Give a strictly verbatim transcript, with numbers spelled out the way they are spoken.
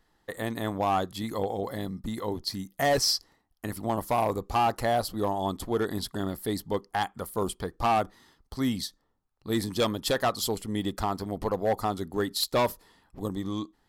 N N Y G O O M B O T S. And if you want to follow the podcast, we are on Twitter, Instagram, and Facebook at The First Pick Pod. Please, ladies and gentlemen, check out the social media content. We'll put up all kinds of great stuff. We're going to be